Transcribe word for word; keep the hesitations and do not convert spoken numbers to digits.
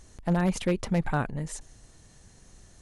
and I straight to my partner's.